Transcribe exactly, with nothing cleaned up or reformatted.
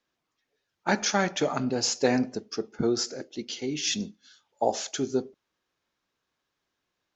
I tried to understand the proposed application of to the